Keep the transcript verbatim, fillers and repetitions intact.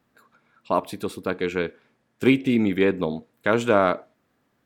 Chlapci to sú také, že tri týmy v jednom. Každá